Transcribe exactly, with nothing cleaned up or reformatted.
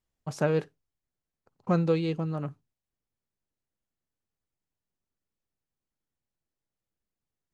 O saber cuándo y cuándo no.